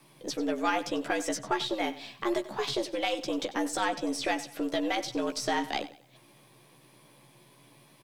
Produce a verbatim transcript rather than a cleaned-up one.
from the writing process questionnaire and the questions relating to anxiety and stress from the MedNord survey.